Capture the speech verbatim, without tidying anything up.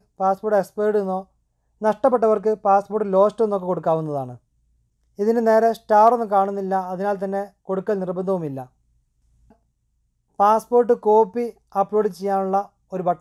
Passport expired എന്നോ നഷ്ടപ്പെട്ടവർക്ക് passport lost എന്നൊക്കെ കൊടുക്കാവുന്നതാണ്. ഇതിന് നേരെ സ്റ്റാറൊന്നും കാണുന്നില്ല, അതിനാൽ തന്നെ കൊടുക്കൽ നിർബന്ധവുമില്ല. പാസ്പോർട്ട് കോപ്പി അപ്ലോഡ് ചെയ്യാനുള്ള ഒരു ബട്ടൺ